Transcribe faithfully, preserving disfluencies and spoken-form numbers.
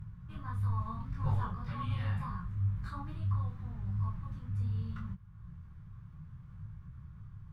ไม่มาซ้อมโทรศัพท์เขาโทรไม่ได้จับเขาไม่ได้โกหกเขาพูดจริงๆ